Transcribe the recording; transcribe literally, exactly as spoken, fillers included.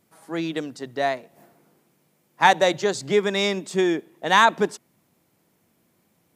freedom today. Had they just given in to an appetite